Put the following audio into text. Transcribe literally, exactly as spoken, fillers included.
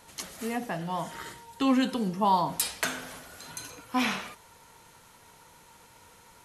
有点反光，都是冻疮。唉。